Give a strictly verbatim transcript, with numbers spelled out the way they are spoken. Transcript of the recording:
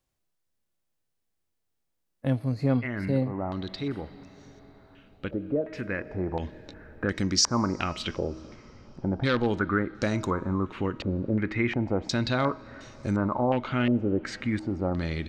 En función, and sí. around a table. But to get to that table, there can be so many obstacles. In the parable of the great banquet in Luke fourteen, invitations are sent out, and then all kinds of excuses are made.